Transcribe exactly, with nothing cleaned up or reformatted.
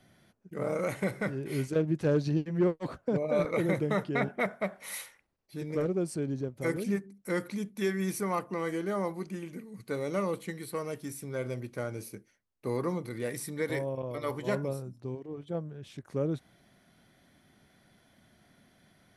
E, özel bir tercihim yok. Öyle denk geliyor. Şimdi Şıkları da söyleyeceğim tabii. Öklit, Öklit diye bir isim aklıma geliyor ama bu değildir muhtemelen. O çünkü sonraki isimlerden bir tanesi. Doğru mudur? Ya isimleri bana Aa, okuyacak mısın? valla doğru hocam. Şıkları